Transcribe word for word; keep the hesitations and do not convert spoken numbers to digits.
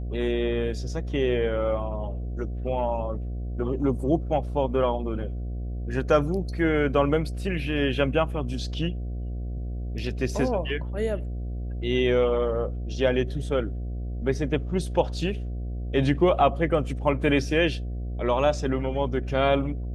Et c'est ça qui est euh, le point, le, le gros point fort de la randonnée. Je t'avoue que dans le même style, j'ai- j'aime bien faire du ski. J'étais Oh, saisonnier incroyable. et euh, j'y allais tout seul. Mais c'était plus sportif. Et du coup, après, quand tu prends le télésiège, alors là, c'est le moment de calme.